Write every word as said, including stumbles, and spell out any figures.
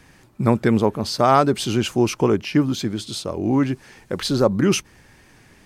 não temos alcançado, é preciso esforço coletivo do serviço de saúde, é preciso abrir os